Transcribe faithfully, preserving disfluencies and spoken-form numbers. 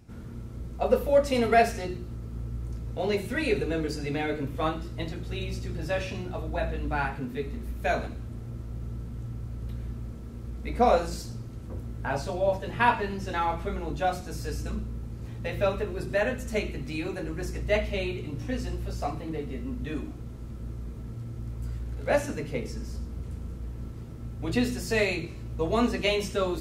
Of the fourteen arrested, only three of the members of the American Front entered pleas to possession of a weapon by a convicted felon. Because, as so often happens in our criminal justice system, they felt that it was better to take the deal than to risk a decade in prison for something they didn't do. The rest of the cases, which is to say, the ones against those